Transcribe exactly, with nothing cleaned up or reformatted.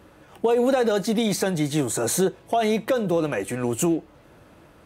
为乌代德基地升级基础设施，换以更多的美军入驻。